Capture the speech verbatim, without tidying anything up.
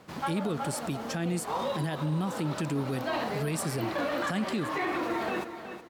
able to speak Chinese and had nothing to do with racism. Thank you.